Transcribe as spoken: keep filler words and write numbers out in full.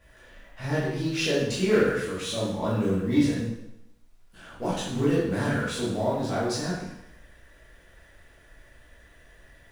Had he shed tears for some unknown reason, what would it matter so long as I was happy?